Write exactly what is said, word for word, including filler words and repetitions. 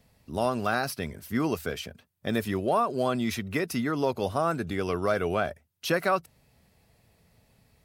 long-lasting and fuel-efficient. And if you want one, you should get to your local Honda dealer right away. Check out